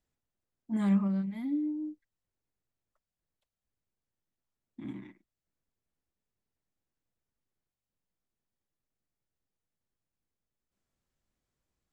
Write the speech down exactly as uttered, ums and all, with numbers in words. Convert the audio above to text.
なるほどね。うん。